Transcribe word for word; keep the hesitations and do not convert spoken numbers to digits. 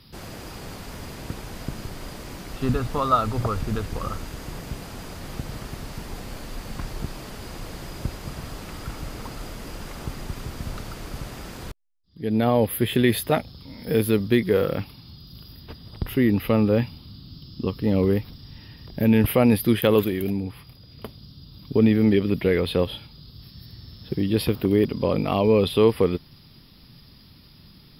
Shaded spot lah, go for a shaded spot lah. You're now officially stuck. There's a big uh, tree in front there, blocking our way. And in front is too shallow to even move. Won't even be able to drag ourselves. So we just have to wait about an hour or so for the